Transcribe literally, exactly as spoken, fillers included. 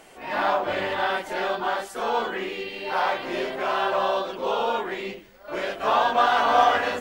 Now when I tell my story, I give God all the glory with all my heart and